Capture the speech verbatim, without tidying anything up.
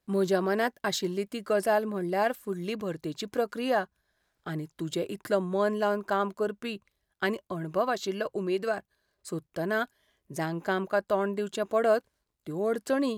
म्हज्या मनांत आशिल्ली ती गजाल म्हणल्यार फुडली भरतेची प्रक्रिया आनी तुजे इतलो मन लावन काम करपी आनी अणभव आशिल्लो उमेदवार सोदतना जांकां आमकां तोंड दिवचें पडत त्यो अडचणी.